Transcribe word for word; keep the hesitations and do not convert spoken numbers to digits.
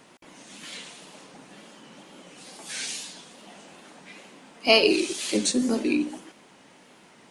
Hey, it's Livy.